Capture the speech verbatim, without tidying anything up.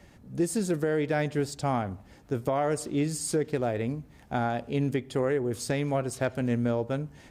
This is a very dangerous time. The virus is circulating uh, in Victoria. We've seen what has happened in Melbourne.